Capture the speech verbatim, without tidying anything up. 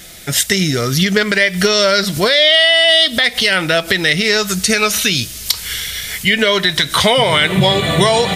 Steals. You remember that Guz way back yonder up in the hills of Tennessee? You know that the corn won't grow